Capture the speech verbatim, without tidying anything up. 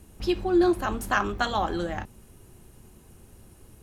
พี่พูดเรื่องซ้ำๆตลอดเลยอะ